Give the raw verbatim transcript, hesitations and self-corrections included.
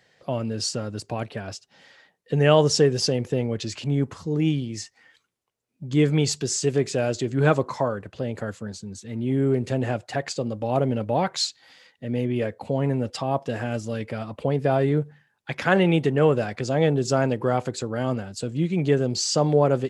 on this, uh, this podcast, and they all say the same thing, which is, can you please give me specifics as to, if you have a card, a playing card, for instance, and you intend to have text on the bottom in a box and maybe a coin in the top that has like a, a point value, I kind of need to know that because I'm going to design the graphics around that. So if you can give them somewhat of an